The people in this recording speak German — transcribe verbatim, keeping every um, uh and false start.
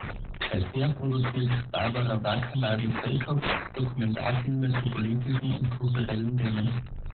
Als Kernprodukt Barbara Wachsler die Gesellschaft, Dokumentaten des politischen und kulturellen Themen.